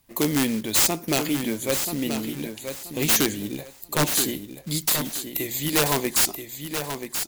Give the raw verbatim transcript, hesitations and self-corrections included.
communes de Sainte-Marie-de-Vatimesnil, Richeville, Campier, Guitry et Villers-en-Vexin.